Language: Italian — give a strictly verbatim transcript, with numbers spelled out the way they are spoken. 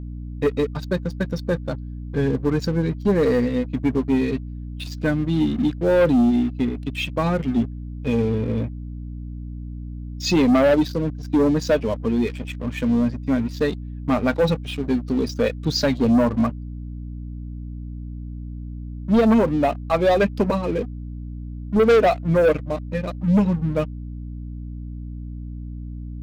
E, e, aspetta, aspetta, aspetta, eh, vorrei sapere chi è, che vedo che ci scambi i cuori, che, che ci parli. Eh... Sì, ma aveva visto mentre scrivo un messaggio, ma voglio dire, cioè, ci conosciamo da una settimana, di sei, ma la cosa più assurda di tutto questo è, tu sai chi è Norma? Mia nonna aveva letto male, non era Norma, era nonna.